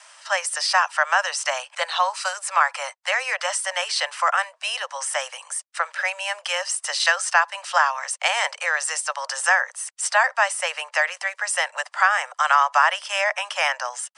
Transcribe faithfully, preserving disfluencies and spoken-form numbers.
place to shop for Mother's Day, then Whole Foods Market. They're your destination for unbeatable savings. From premium gifts to show-stopping flowers and irresistible desserts. Start by saving thirty-three percent with Prime on all body care and candles.